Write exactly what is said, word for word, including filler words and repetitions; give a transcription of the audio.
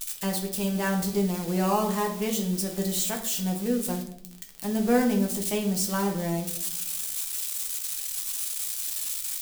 As we came down to dinner, we all had visions of the destruction of Louvain and the burning of the famous library.